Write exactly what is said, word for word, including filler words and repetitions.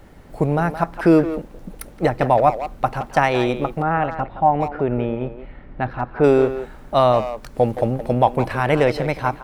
คุณมากครับคืออยากจะบอกว่าประทับใจมากๆเลยครับห้องเมื่อคืนนี้นะครับคือเอ่อผมผมผมบอกคุณทาได้เลยใช่ไหมครับ